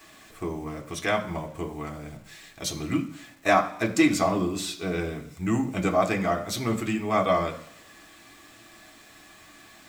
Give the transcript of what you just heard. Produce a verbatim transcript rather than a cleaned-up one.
på, på skærmen og på, øh, altså med lyd, er aldeles anderledes øh, nu, end det var dengang. Altså simpelthen fordi nu er der